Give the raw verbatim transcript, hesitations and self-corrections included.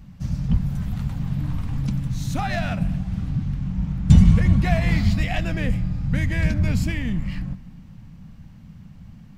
Sire! Engage the enemy! Begin the siege!